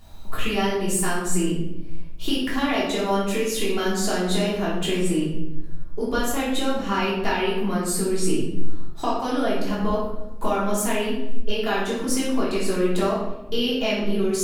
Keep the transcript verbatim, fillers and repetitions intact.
খৃয়াল নিচামজী, শিক্ষা ৰাজ্যমন্ত্ৰী শ্ৰীমান সঞ্জয় ধত্ৰেজী, উপাচাৰ্য ভাই তাৰিক মনছুৰজী, সকলো অধ্যাপক, কৰ্মচাৰী, এই কাৰ্যসূচীৰ সৈতে জড়িত এ এম ইউৰ